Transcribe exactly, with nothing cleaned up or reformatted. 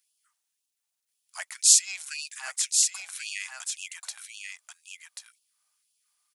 I conceive the answer to V A a negative. V A a negative.